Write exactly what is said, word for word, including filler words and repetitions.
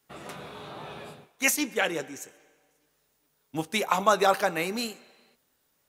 कैसी प्यारी हदीस है। मुफ्ती अहमद यार का नईमी